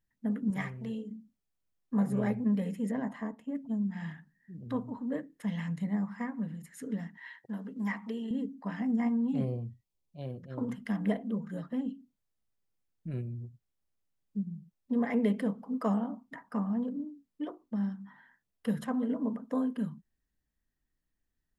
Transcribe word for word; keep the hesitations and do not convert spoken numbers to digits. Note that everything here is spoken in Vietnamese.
nó bị nhạt ừ. đi. Mặc dù ừ. anh đấy thì rất là tha thiết nhưng mà ừ. tôi cũng không biết phải làm thế nào khác, bởi vì thực sự là nó bị nhạt đi quá nhanh ấy. ừ. Ừ. Không thể cảm nhận đủ được ấy. ừ. Ừ. Nhưng mà anh đấy kiểu cũng có đã có những lúc mà kiểu trong những lúc mà bọn tôi kiểu